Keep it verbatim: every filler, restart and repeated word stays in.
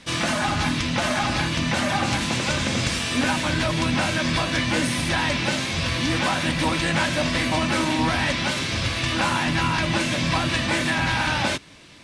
Flying high with the buzzing in the air.